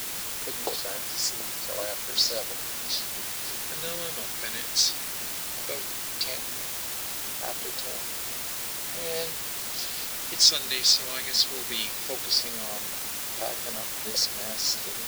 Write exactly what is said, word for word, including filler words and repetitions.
Couldn't decide to sleep until after seven. I know I'm up and it's about ten. After ten. And it's Sunday, so I guess we'll be focusing on packing up this mess, getting